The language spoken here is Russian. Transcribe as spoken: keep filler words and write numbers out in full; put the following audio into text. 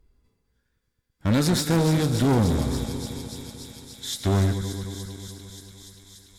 Она застала ее дома, стоя